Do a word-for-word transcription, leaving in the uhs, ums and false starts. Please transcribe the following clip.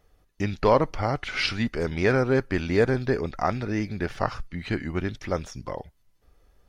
In Dorpat schrieb er mehrere belehrende und anregende Fachbücher über den Pflanzenbau.